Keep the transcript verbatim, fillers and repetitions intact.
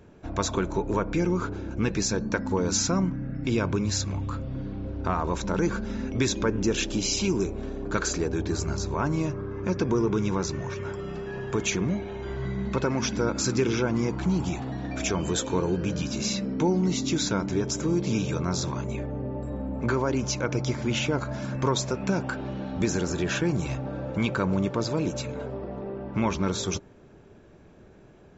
поскольку, во-первых, написать такое сам я бы не смог, а во-вторых, без поддержки силы, как следует из названия, это было бы невозможно. Почему? Потому что содержание книги, в чем вы скоро убедитесь, полностью соответствует ее названию. Говорить о таких вещах просто так, без разрешения, никому не позволительно. Можно рассуждать